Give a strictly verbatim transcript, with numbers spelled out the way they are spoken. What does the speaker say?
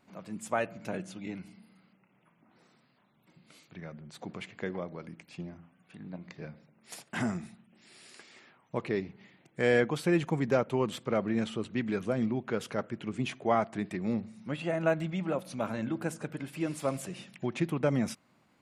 auf den zweiten Teil zu gehen. Obrigado. Desculpa, acho que caiu água ali que tinha. Vielen Dank. Yeah. Ok. É, gostaria de convidar a todos para abrirem as suas Bíblias lá em Lucas capítulo vinte e quatro, trinta e um. Möchte ich einladen, die Bibel aufzumachen in Lukas Kapitel vierundzwanzig. O título da mensagem